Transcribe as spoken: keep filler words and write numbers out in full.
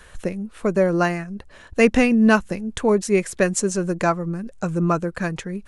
nothing for their land. They pay nothing towards the expenses of the government of the mother country.